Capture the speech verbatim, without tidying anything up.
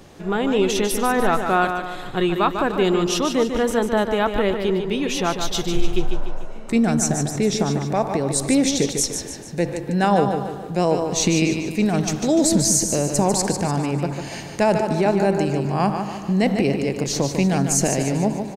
Mainījušies vairāk kārt, arī vakardien un šodien prezentētie aprēķini bijuši atšķirīgi. Finansējums tiešām ir papildus piešķirts, bet nav vēl šī finanšu plūsmas caurskatāmība. Tad, ja gadījumā nepietiek ar šo finansējumu,